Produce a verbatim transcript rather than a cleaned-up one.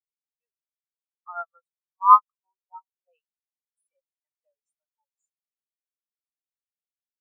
You are a most remarkable young lady, he said in a very slow voice.